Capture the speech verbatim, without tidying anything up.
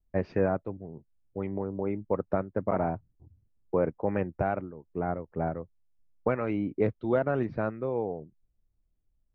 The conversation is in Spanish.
ese dato muy, muy, muy, muy importante para poder comentarlo, claro, claro. Bueno, y estuve analizando